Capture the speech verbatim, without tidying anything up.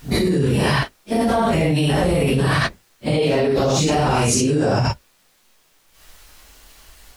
Tyyliä ja tallennilla verillä, eikä nyt ole sitä paisi yö.